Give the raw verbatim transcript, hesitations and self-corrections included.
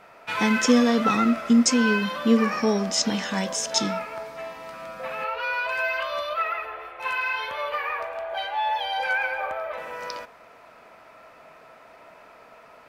Until I bump into you, you who holds my heart's key.